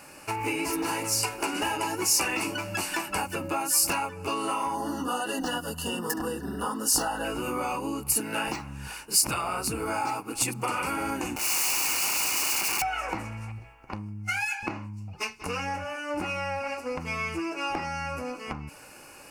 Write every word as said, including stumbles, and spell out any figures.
These nights are never the same. At the bus stop alone, but it never came. I'm waiting on the side of the road tonight. The stars are out, but you're burning.